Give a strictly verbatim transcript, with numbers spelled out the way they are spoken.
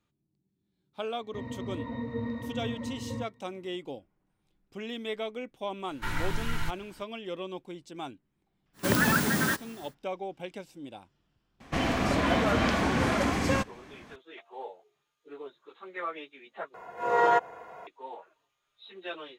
한라그룹 측은 투자 유치 시작 단계이고 분리 매각을 포함한 모든 가능성을 열어놓고 있지만 결정된 것은 없다고 밝혔습니다. 있을 수 있고 그리고 그 상대방에게 위탁 있고 심지어는